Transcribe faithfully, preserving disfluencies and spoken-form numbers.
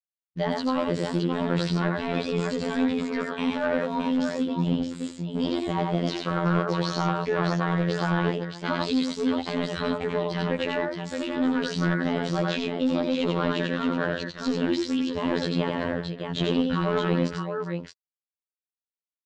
That's why the C-Member Smart Bed is designed for your ever-evolving sleep needs. Need a bed that's firmer or softer on either side, helps you sleep at a comfortable temperature. C-Member Smart Beds let you individualize your comfort, so you sleep better together. J. Power Rings.